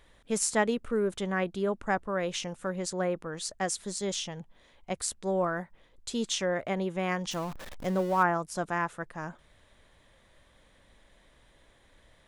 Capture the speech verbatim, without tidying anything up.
His study proved an ideal preparation for his labors as physician, explorer, teacher, and evangel in the wilds of Africa.